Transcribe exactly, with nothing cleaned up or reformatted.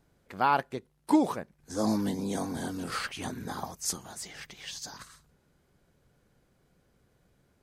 Kwarke Kuchen. So, mein Junge, mischt ja naut, so was ich dich sag.